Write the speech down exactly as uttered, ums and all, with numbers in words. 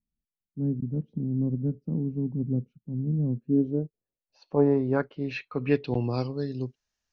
Najwidoczniej morderca użył go dla przypomnienia ofierze swojej jakiejś kobiety umarłej lub